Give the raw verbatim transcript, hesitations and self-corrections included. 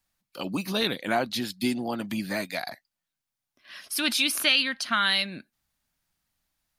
a week later, and I just didn't want to be that guy. So would you say your time